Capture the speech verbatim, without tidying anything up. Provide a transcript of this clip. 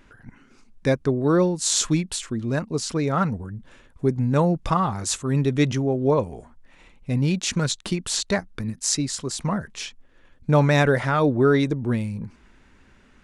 that the world sweeps relentlessly onward with no pause for individual woe, and each must keep step in its ceaseless march, no matter how weary the brain.